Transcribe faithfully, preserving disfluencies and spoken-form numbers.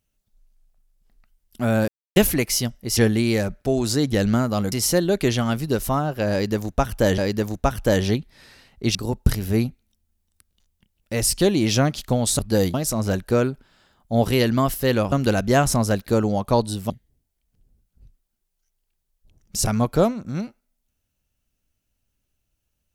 euh, réflexion. Et je l'ai euh, posée également dans le... C'est celle-là que j'ai envie de faire euh, et de vous partager. Et de vous partager. Et je groupe privé. Est-ce que les gens qui consomment de vin sans alcool ont réellement fait leur homme de la bière sans alcool ou encore du vin? Ça m'a comme... Hmm,